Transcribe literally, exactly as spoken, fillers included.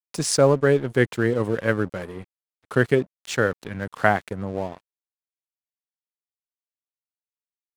To celebrate a victory over everybody, a cricket chirped in a crack in the wall.